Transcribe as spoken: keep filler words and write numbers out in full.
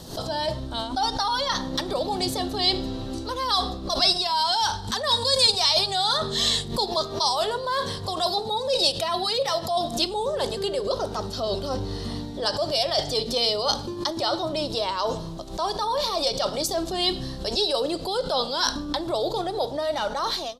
Cà phê hả? Tối tối á anh rủ con đi xem phim, má thấy không? Mà bây giờ anh không có như vậy nữa, con bực bội lắm á. Con đâu có muốn cái gì cao quý đâu, con chỉ muốn là những cái điều rất là tầm thường thôi. Là có nghĩa là chiều chiều á anh chở con đi dạo, tối tối hai vợ chồng đi xem phim. Và ví dụ như cuối tuần á anh rủ con đến một nơi nào đó hẹn